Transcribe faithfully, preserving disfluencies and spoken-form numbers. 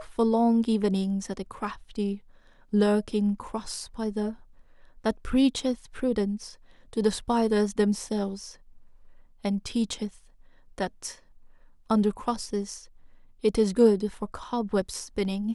for long evenings at the crafty, lurking cross-spider that preacheth prudence to the spiders themselves, and teacheth that under crosses it is good for cobweb spinning.